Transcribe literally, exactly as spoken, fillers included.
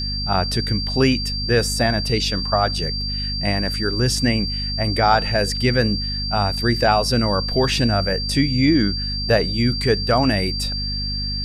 uh, to complete this sanitation project. And if you're listening and God has given uh, three thousand dollars or a portion of it to you that you could donate,